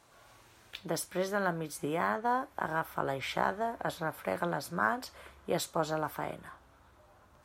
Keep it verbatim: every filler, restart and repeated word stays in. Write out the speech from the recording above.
Després de la migdiada, agafa l'aixada, es refrega les mans i es posa a la faena.